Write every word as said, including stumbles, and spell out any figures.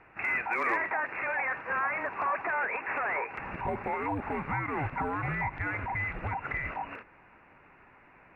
Zulu. Delta Juliet nine, Hotel X-ray. Alpha Alpha Zero, Charlie Yankee Whiskey.